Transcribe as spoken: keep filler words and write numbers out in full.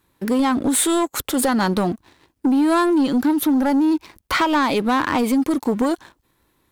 आं उसु-खुथु जाना दं। बियो आंनि ओंखाम संग्रानि थाला एबा आइजेंफोरखौबो